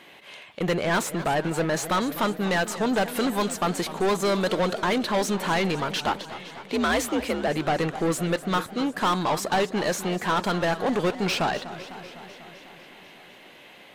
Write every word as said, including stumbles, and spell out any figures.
In den ersten beiden Semestern fanden mehr als hundertfünfundzwanzig Kurse mit rund tausend Teilnehmern statt. Die meisten Kinder, die bei den Kursen mitmachten, kamen aus Altenessen, Katernberg und Rüttenscheid.